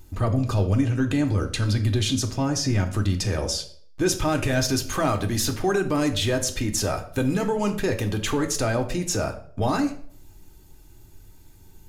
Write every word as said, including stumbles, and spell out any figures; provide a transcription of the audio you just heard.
Problem? Call one eight hundred gambler. Terms and conditions apply. See app for details. This podcast is proud to be supported by Jets Pizza, the number one pick in Detroit-style pizza. Why?